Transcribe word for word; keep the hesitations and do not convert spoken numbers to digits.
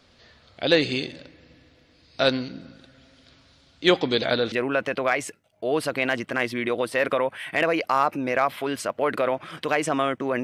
عليه أن يقبل على ज़रूरत है। तो गाइस हो सके ना जितना इस वीडियो को शेयर करो एंड भाई आप मेरा फुल सपोर्ट करो। तो गाइस हम टू